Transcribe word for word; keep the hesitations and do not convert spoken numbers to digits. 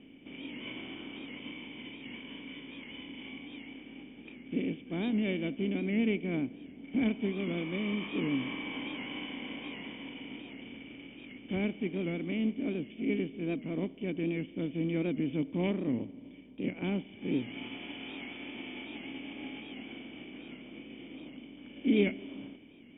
España y Latinoamérica particolarmente, particolarmente a los fieles de la parroquia de Nuestra Señora de Socorro, de Aspe, y